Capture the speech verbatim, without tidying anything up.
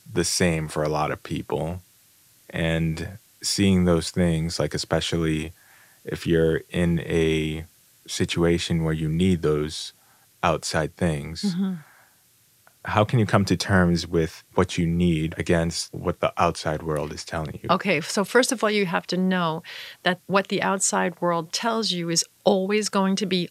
the same for a lot of people. And seeing those things, like especially if you're in a situation where you need those outside things, mm-hmm. how can you come to terms with what you need against what the outside world is telling you? Okay, so first of all, you have to know that what the outside world tells you is always going to be